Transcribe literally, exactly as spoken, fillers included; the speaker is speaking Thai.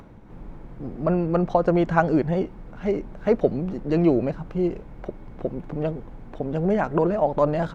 มันมันพอจะมีทางอื่นให้ให้ให้ผมยังอยู่ไหมครับพี่ผมผมผมยังผมยังไม่อยากโดนไล่ออกตอนนี้ครับ